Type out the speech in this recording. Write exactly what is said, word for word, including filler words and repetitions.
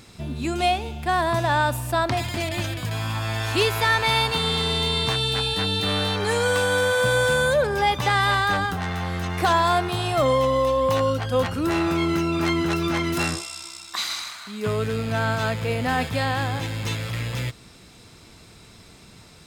夢から覚めて日雨に濡れた髪を解く。夜が明けなきゃ